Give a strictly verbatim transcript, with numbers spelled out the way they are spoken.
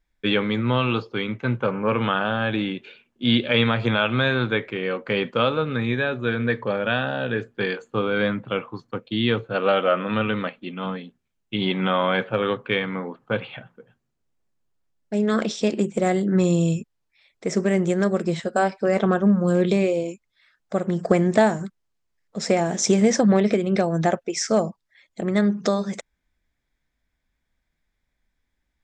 Yo mismo lo estoy intentando armar y, y e imaginarme desde que, ok, todas las medidas deben de cuadrar, este, esto debe entrar justo aquí, o sea, la verdad no me lo imagino y, y no es algo que me gustaría hacer. Ay, no, es que literal me te súper entiendo porque yo cada vez que voy a armar un mueble por mi cuenta, o sea, si es de esos muebles que tienen que aguantar peso, terminan todos